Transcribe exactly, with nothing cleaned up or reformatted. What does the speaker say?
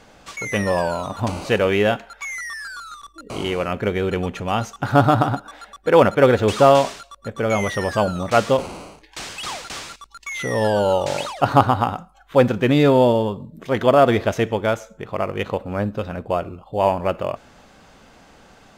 Tengo cero vida. Y bueno, no creo que dure mucho más. Pero bueno, espero que les haya gustado. Espero que me haya pasado un buen rato. Yo... Fue entretenido recordar viejas épocas, recordar viejos momentos en el cual jugaba un rato